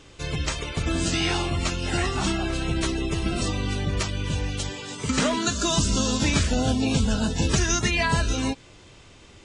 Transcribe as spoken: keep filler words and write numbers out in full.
Feel your love. From the coast of Ipanema to the island.